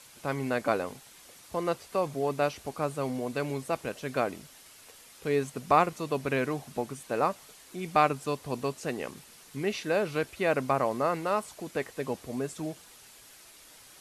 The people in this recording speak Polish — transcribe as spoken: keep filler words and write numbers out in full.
Tami na galę. Ponadto włodarz pokazał młodemu zaplecze gali. To jest bardzo dobry ruch Boxdela i bardzo to doceniam. Myślę, że P R Barona na skutek tego pomysłu